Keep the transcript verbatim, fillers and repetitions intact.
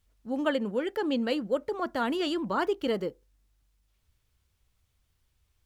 உங்களின் ஒழுக்கமின்மை ஒட்டுமொத்த அணியையும் பாதிக்கிறது.